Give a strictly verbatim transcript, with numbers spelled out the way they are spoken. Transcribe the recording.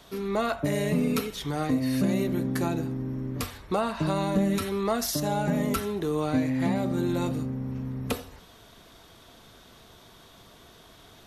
My age, my favorite color, my height, my sign, do I have a lover?